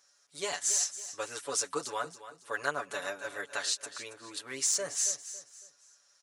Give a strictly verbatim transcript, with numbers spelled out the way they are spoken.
Yes, but it was a good one, for none of them have ever touched the Green Gooseberry since.